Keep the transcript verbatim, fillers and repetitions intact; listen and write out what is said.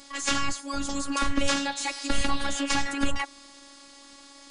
Last words was my name, not checking. I'm pressing back to the